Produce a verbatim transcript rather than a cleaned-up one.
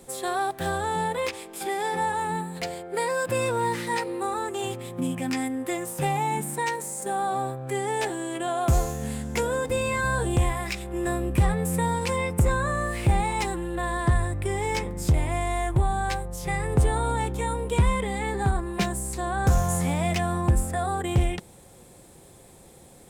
저 별을 들어 멜로디와 하모니 네가 만든 세상 속으로 오디오야 넌 감성을 더해 음악을 채워 창조의 경계를 넘어서 새로운 소리를